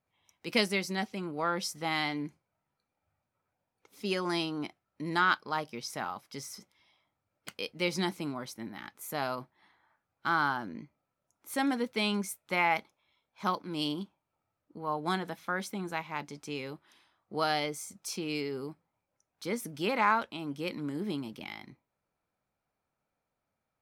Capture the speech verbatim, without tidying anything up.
Because there's nothing worse than feeling not like yourself. Just, it, there's nothing worse than that. So, um, some of the things that helped me, well, one of the first things I had to do was to just get out and get moving again.